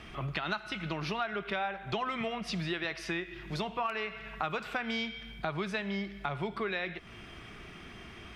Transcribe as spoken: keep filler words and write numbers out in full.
Donc un article dans le journal local, dans Le Monde si vous y avez accès, vous en parlez à votre famille, à vos amis, à vos collègues.